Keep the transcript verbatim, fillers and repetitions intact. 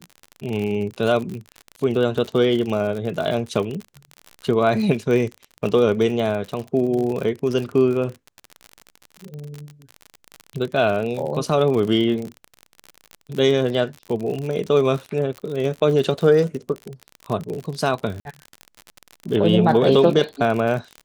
Ừm, thật ra phụ huynh tôi đang cho thuê nhưng mà hiện tại đang trống, chưa có ai thuê. Còn tôi ở bên nhà trong khu ấy, khu dân cư cơ. Ừ. Với cả có Ủa, sao đâu, bởi vì đây là nhà của bố mẹ tôi mà, nên là đấy, coi như cho thuê thì tôi cũng hỏi cũng không sao cả. Bởi ủa vì nhưng mà bố mẹ ý tôi cũng tôi biết làm mà.